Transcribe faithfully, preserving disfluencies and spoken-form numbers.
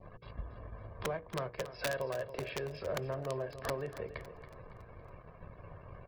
Black market satellite dishes are nonetheless prolific.